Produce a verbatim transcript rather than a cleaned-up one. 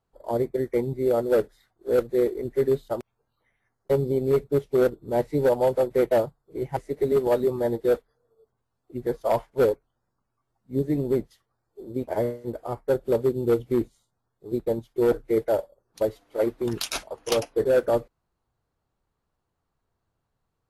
Oracle ten G onwards, where they introduce some when we need to store massive amount of data, we basically Volume Manager is a software using which we and after clubbing those bits, we can store data by striping across data.